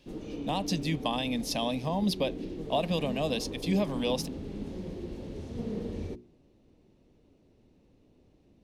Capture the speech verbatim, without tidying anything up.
Not to do buying and selling homes, but a lot of people don't know this. If you have a real estate